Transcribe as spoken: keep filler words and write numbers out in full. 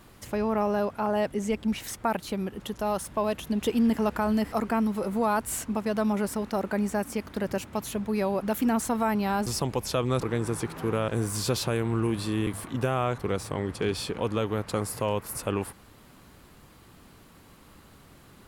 swoją rolę, ale z jakimś wsparciem, czy to społecznym, czy innych lokalnych organów władz, bo wiadomo, że są to organizacje, które też potrzebują dofinansowania. To są potrzebne organizacje, które zrzeszają ludzi w ideach, które są gdzieś odległe często od celów.